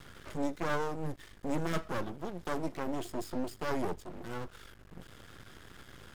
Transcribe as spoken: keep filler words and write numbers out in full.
не, не напали. Будут они, конечно, самостоятельно.